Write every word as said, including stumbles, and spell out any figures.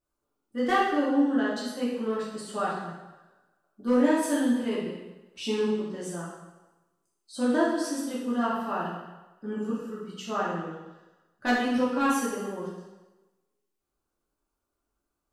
Vedea că omul acesta îi cunoaște soarta. Dorea să-l întrebe și nu cuteza. Soldatul se strecura afară, în vârful picioarelor, ca dintr-o casă de mort.